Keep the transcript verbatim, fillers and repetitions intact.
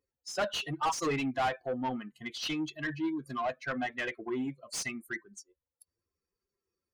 Such an oscillating dipole moment can exchange energy with an electromagnetic wave of same frequency.